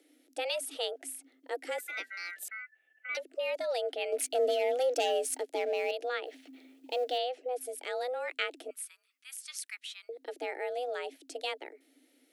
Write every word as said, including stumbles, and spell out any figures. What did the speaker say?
Dennis Hanks, a cousin of Matt's, lived near the Lincolns in the early days of their married life and gave Missus Eleanor Atkinson this description of their early life together.